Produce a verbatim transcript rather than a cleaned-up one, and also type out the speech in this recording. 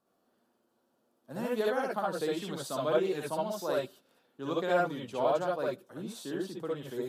And then have you ever had a conversation with somebody, and it's almost like you're looking at them with your jaw drop, like, are you seriously putting your faith